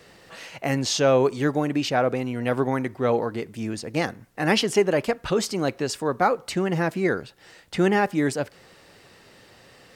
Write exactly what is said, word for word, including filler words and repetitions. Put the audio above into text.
And so you're going to be shadow banned and you're never going to grow or get views again. And I should say that I kept posting like this for about two and a half years. Two and a half years of